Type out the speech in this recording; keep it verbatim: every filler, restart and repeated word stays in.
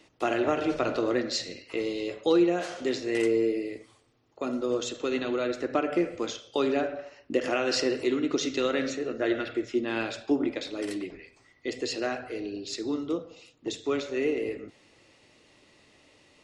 para el barrio y para todo Orense. Eh, Oira, desde cuando se puede inaugurar este parque, pues Oira dejará de ser el único sitio de Orense donde hay unas piscinas públicas al aire libre. Este será el segundo, después de